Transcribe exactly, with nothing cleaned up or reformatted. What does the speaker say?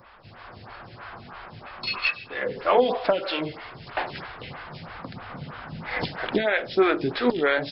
There, don't touch him. Alright, so that the tool rest.